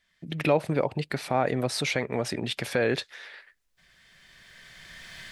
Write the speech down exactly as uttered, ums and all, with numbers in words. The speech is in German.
laufen wir auch nicht Gefahr, ihm was zu schenken, was ihm nicht gefällt.